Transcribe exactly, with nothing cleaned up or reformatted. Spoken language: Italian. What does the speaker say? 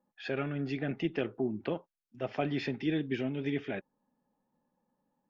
S'erano ingigantite al punto da fargli sentire il bisogno di riflettere.